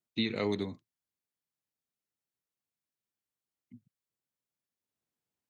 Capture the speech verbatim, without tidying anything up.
كتير أوي دول.